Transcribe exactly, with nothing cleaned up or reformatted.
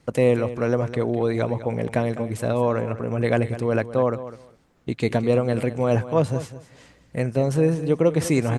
aparte de los problemas que hubo, digamos, con el Kang el Conquistador, en los problemas legales que tuvo el actor y que cambiaron el ritmo de las cosas. Entonces, yo creo que sí, nos